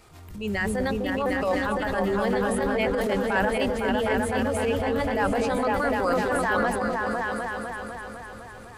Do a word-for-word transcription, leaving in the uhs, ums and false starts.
Binasa ng Pinoto ang katanungan ng isang netizen para kay Julian si Jose kung handa ba siyang mag-perform kasama sa